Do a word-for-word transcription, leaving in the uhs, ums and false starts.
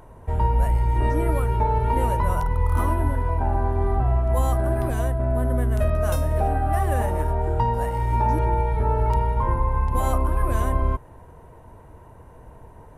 But you don't want to know it though. I don't know. Well, I don't know. What am I know about it? No, no, no. But you, well, I don't know.